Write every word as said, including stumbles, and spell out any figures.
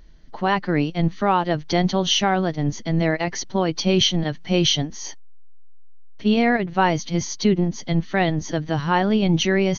quackery and fraud of dental charlatans and their exploitation of patients. Pierre advised his students and friends of the highly injurious